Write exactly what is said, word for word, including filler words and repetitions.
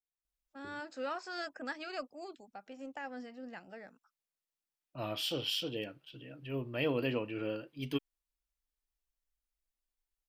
嗯，主要是可能有点孤独吧，毕竟大部分时间就是两个人嘛。啊，是是这样的，是这样，就没有那种就是一堆